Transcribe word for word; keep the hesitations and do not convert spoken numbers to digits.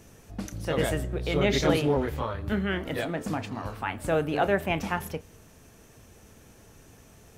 So okay. this is initially so it becomes more refined. Mm-hmm, it's, yeah. it's much more refined. So the other fantastic